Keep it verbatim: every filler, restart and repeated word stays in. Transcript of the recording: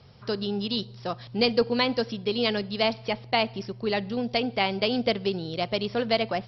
di indirizzo. Nel documento si delineano diversi aspetti su cui la Giunta intende intervenire per risolvere questa